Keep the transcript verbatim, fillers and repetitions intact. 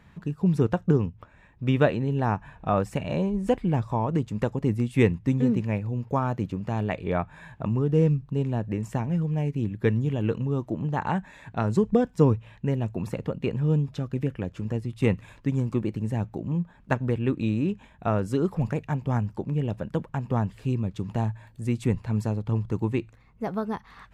cái khung giờ tắc đường. Vì vậy nên là uh, sẽ rất là khó để chúng ta có thể di chuyển. Tuy nhiên ừ. thì ngày hôm qua thì chúng ta lại uh, mưa đêm, nên là đến sáng ngày hôm nay thì gần như là lượng mưa cũng đã uh, rút bớt rồi, nên là cũng sẽ thuận tiện hơn cho cái việc là chúng ta di chuyển. Tuy nhiên quý vị thính giả cũng đặc biệt lưu ý uh, giữ khoảng cách an toàn cũng như là vận tốc an toàn khi mà chúng ta di chuyển tham gia giao thông, thưa quý vị. Dạ vâng ạ.